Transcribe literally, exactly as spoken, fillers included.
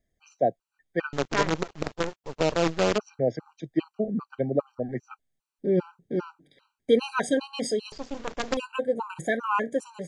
Pero no tenemos la cosa de raíz de ahora, no hace mucho tiempo, no tenemos la misma amistad. Mm, mm. Tienes razón en eso, y eso es importante, yo creo que comenzar antes, pues,